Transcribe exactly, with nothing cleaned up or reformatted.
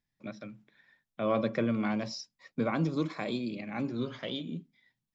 مثلا، أو أقعد أتكلم مع ناس، بيبقى عندي فضول حقيقي، يعني عندي فضول حقيقي